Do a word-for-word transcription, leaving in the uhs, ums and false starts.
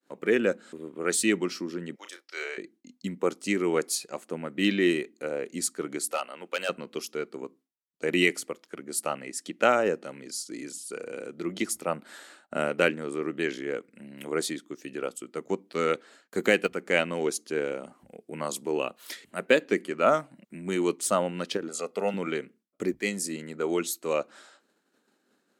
апреля Россия больше уже не будет импортировать автомобили из Кыргызстана. Ну, понятно то, что это вот реэкспорт Кыргызстана из Китая, там, из, из других стран дальнего зарубежья в Российскую Федерацию. Так вот, какая-то такая новость у нас была. Опять-таки, да, мы вот в самом начале затронули претензии и недовольство